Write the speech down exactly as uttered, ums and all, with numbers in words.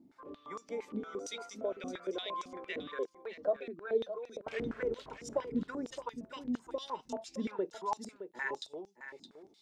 You gave me sixty-four dollars and I give you ten dollars. Wait, come back, where are you going? Where are you going? What the fuck are you doing? Stop, stop, stop. Stop stealing my crops, my asshole. Asshole.